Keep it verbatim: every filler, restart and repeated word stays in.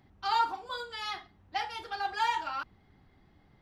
เออของมึงไงแล้วเมียจะมาลำเลิกเหรอ